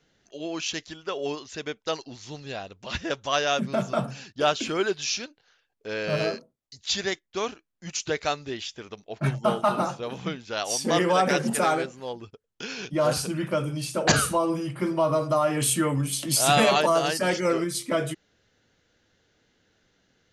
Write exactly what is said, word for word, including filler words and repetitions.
O şekilde o sebepten uzun yani. Baya baya bir uzun. Ya şöyle düşün. E, iki rektör, üç dekan değiştirdim okulda olduğum süre boyunca. Onlar Şey bile var ya kaç bir kere tane mezun oldu. yaşlı bir kadın işte Osmanlı yıkılmadan daha yaşıyormuş. Ha, İşte aynı aynı padişah işte. görmüş kaç